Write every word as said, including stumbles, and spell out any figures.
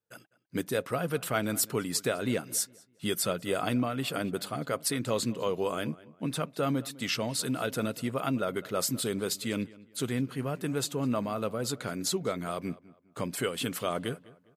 Mit der Private Finance Police der Allianz. Hier zahlt ihr einmalig einen Betrag ab zehntausend Euro ein und habt damit die Chance, in alternative Anlageklassen zu investieren, zu denen Privatinvestoren normalerweise keinen Zugang haben. Kommt für euch in Frage?